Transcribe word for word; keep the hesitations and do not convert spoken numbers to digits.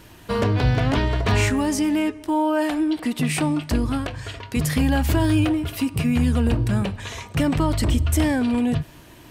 Choisis les poèmes que tu chanteras, pétris la farine et fais cuire le pain. Qu'importe qui t'aime ou ne